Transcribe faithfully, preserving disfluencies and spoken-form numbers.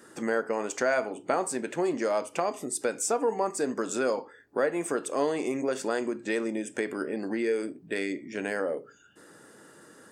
With America on his travels, bouncing between jobs, Thompson spent several months in Brazil, writing for its only English-language daily newspaper in Rio de Janeiro.